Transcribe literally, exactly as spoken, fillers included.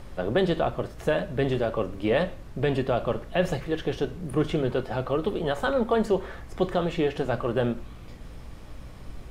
Tak, będzie to akord C, będzie to akord G, będzie to akord F. Za chwileczkę jeszcze wrócimy do tych akordów i na samym końcu spotkamy się jeszcze z akordem